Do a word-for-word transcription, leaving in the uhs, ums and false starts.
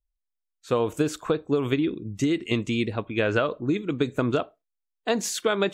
So if this quick little video did indeed help you guys out, leave it a big thumbs up and subscribe to my